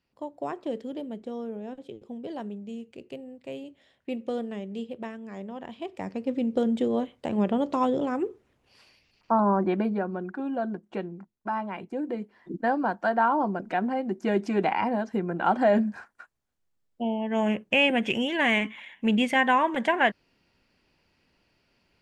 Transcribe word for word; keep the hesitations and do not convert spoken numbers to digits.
Có quá trời thứ để mà chơi rồi á, chị không biết là mình đi cái cái cái Vinpearl này đi hết ba ngày nó đã hết cả cái cái Vinpearl chưa ấy, tại ngoài đó nó to dữ lắm. Ờ, vậy bây giờ mình cứ lên lịch trình ba ngày trước đi. Nếu mà tới đó mà mình cảm thấy được chơi chưa đã nữa thì mình ở thêm. Ờ, rồi em mà chị nghĩ là mình đi ra đó mà chắc là